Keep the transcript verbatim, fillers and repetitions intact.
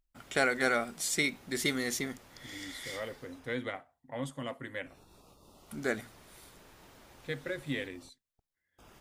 Claro, claro. Sí, decime, decime. Listo, vale, pues entonces va, vamos con la primera. Dale. ¿Qué prefieres?